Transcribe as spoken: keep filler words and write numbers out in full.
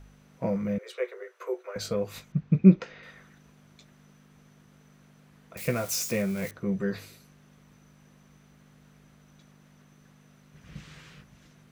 Oh man, he's making me poop myself. I cannot stand that goober.